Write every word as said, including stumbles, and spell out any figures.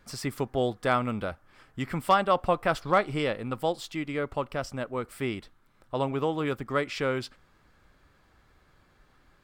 to see football down under. You can find our podcast right here in the Vault Studio Podcast Network feed, along with all the other great shows